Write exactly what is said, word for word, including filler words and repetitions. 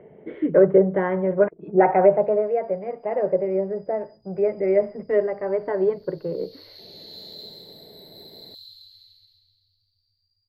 ochenta años, bueno, la cabeza que debía tener, claro, que debías de estar bien, debías de tener la cabeza bien, porque